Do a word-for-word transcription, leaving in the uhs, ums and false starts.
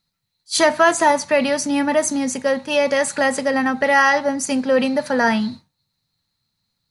Shepard has produced numerous musical theatre, classical and opera albums, including the following.